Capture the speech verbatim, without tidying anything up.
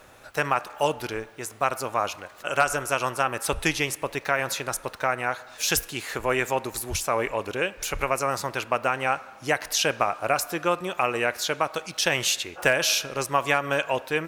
Temat Odry jest bardzo ważny. Razem zarządzamy co tydzień, spotykając się na spotkaniach wszystkich wojewodów wzdłuż całej Odry. Przeprowadzane są też badania, jak trzeba raz w tygodniu, ale jak trzeba to i częściej. Też rozmawiamy o tym,